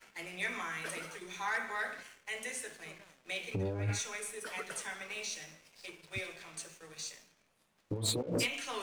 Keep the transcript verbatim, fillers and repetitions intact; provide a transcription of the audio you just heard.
and in your minds, and through hard work and discipline, making the right choices and determination, it will come to fruition. In closing,